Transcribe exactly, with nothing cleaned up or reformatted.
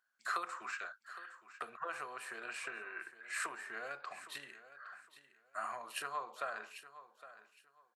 科出身，本科时候学的是数学统计，然后之后在之后在之后